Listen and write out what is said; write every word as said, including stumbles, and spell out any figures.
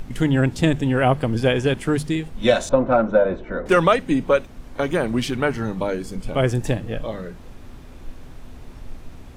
between your intent and your outcome. Is that is that true, Steve? Yes, sometimes that is true. There might be, but again, we should measure him by his intent. By his intent, yeah. All right.